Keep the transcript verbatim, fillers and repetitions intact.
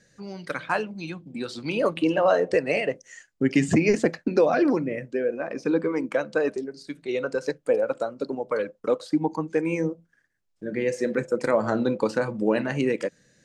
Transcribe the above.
tras álbum y yo, Dios mío, ¿quién la va a detener? Porque sigue sacando álbumes, de verdad. Eso es lo que me encanta de Taylor Swift, que ella no te hace esperar tanto como para el próximo contenido, sino que ella siempre está trabajando en cosas buenas y de calidad.